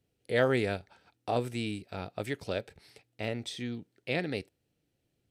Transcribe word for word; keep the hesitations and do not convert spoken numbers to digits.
area of the uh, of your clip and to animate